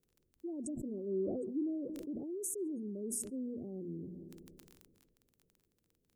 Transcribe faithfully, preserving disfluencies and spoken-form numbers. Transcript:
Yeah, definitely. Uh, you know, it honestly was mostly, um,